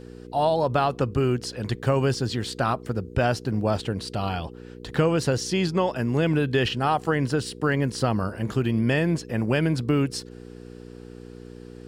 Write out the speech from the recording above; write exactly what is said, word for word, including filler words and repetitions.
all about the boots, and Tecovas is your stop for the best in Western style. Tecovas has seasonal and limited edition offerings this spring and summer, including men's and women's boots,